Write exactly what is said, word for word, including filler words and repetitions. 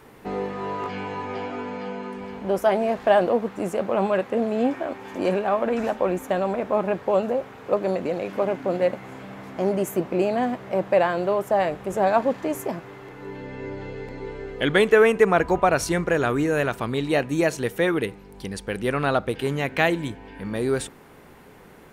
Dos años esperando justicia por la muerte de mi hija y es la hora y la policía no me corresponde lo que me tiene que corresponder en disciplina, esperando, o sea, que se haga justicia. El veinte veinte marcó para siempre la vida de la familia Díaz Lefebvre, quienes perdieron a la pequeña Kylie en medio de su